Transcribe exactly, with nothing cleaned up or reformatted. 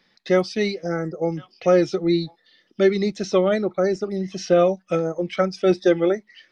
Chelsea and on players that we maybe need to sign or players that we need to sell, uh, on transfers generally.